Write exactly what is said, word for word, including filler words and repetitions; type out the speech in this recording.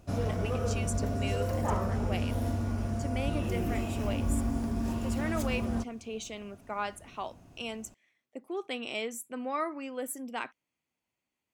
that we can choose to move a different way, to make a different choice, to turn away from temptation with God's help. And the cool thing is, the more we listen to that